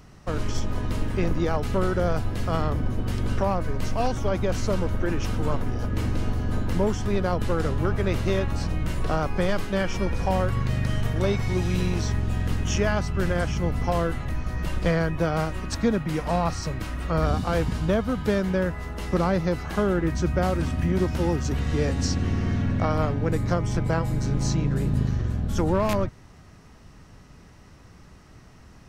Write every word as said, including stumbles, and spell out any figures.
in the Alberta um, province. Also, I guess some of British Columbia. Mostly in Alberta. We're going to hit uh, Banff National Park, Lake Louise, Jasper National Park, and uh, it's going to be awesome. Uh, I've never been there, but I have heard it's about as beautiful as it gets uh, when it comes to mountains and scenery. So we're all